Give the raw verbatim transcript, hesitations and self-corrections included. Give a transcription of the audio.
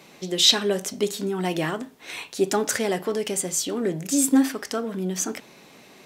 de Charlotte Béquignon-Lagarde, qui est entrée à la Cour de cassation le dix-neuf octobre mille neuf cent quatre-vingt-dix.